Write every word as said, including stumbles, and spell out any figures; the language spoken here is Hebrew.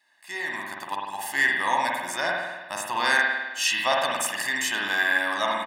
כתבות פרופיל ועומק וזה, אז אתה רואה שבעת המצליחים של עולם